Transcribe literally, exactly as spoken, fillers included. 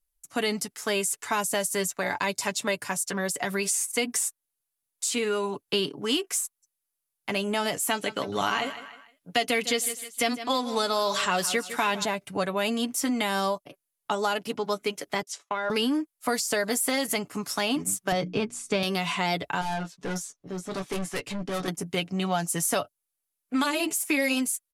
put into place processes where I touch my customers every six to eight weeks. And I know that sounds like a lot, but they're just simple little, how's your project? What do I need to know? A lot of people will think that that's farming for services and complaints, but it's staying ahead of those, those little things that can build into big nuances. So my experience